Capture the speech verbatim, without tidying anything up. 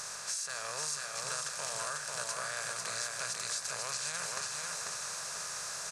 cell dot org. That's why I have these plastic stores here.